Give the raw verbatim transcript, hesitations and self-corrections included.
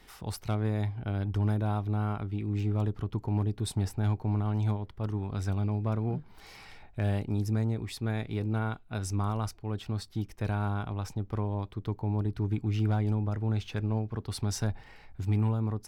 v Ostravě donedávna využívali pro tu komoditu směsného komunálního odpadu zelenou barvu. Nicméně už jsme jedna z mála společností, která vlastně pro tuto komoditu využívá jinou barvu než černou, proto jsme se v minulém roce